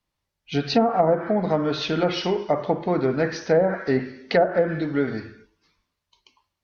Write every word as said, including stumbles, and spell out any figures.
Je tiens à répondre à Monsieur Lachaud à propos de Nexter et K M W.